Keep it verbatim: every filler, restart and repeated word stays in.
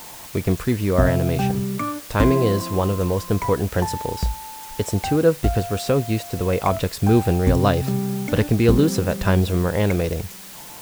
we can preview our animation. Timing is one of the most important principles. It's intuitive because we're so used to the way objects move in real life, but it can be elusive at times when we're animating.